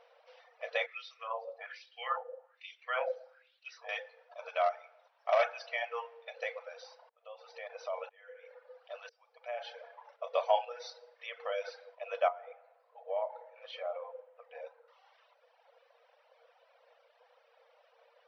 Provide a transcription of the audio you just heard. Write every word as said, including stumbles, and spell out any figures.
and thankful smells and restore, deep breath, the sick, and the dying. I light this candle in thankfulness for those who stand in solidarity and listen with compassion of the homeless, the oppressed, and the dying who walk in the shadow of death.